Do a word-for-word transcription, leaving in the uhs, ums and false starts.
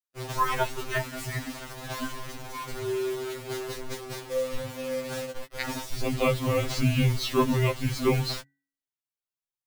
Sometimes when I see Ian struggling up these hills,